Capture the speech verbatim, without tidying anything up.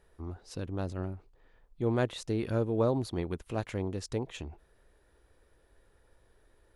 said Mazarin. Your Majesty overwhelms me with flattering distinction.